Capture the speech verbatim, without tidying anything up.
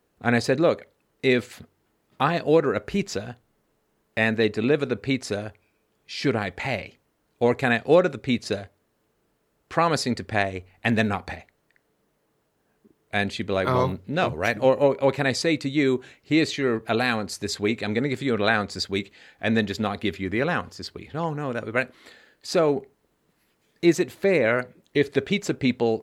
And I said, look, if I order a pizza and they deliver the pizza, should I pay? Or can I order the pizza promising to pay and then not pay? And she'd be like, well, oh, no, okay. right? Or, or or can I say to you, here's your allowance this week. I'm going to give you an allowance this week and then just not give you the allowance this week. No, no, that would be right. So is it fair if the pizza people